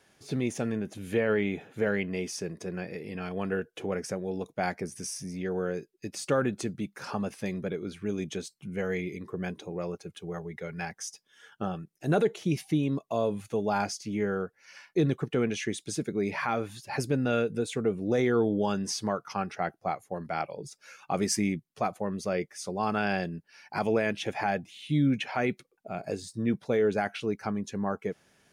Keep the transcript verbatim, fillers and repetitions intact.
to me, something that's very, very nascent. And I, you know, I wonder to what extent we'll look back as this year where it started to become a thing, but it was really just very incremental relative to where we go next. Um, another key theme of the last year in the crypto industry specifically have has been the the sort of layer one smart contract platform battles. Obviously, platforms like Solana and Avalanche have had huge hype uh, as new players actually coming to market.